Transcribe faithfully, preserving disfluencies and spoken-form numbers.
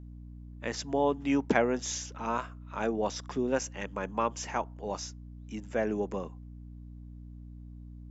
As more new parents are, I was clueless and my mum's help was invaluable.